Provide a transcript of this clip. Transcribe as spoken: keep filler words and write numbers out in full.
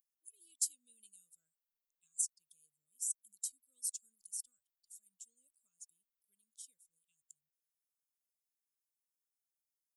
"What are you two mooning over?" asked a gay voice, and the two girls turned with a start to find Julia Crosby grinning cheerfully at them.